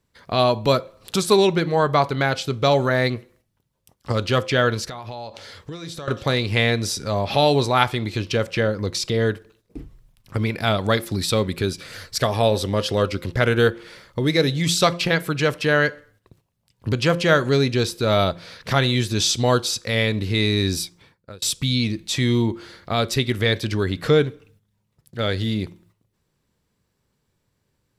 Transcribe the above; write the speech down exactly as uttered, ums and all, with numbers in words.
Uh, but just a little bit more about the match. The bell rang. Uh, Jeff Jarrett and Scott Hall really started playing hands. Uh, Hall was laughing because Jeff Jarrett looked scared. I mean, uh, rightfully so, because Scott Hall is a much larger competitor. Uh, we got a "You suck" chant for Jeff Jarrett. But Jeff Jarrett really just uh, kind of used his smarts and his uh, speed to uh, take advantage where he could. Uh, he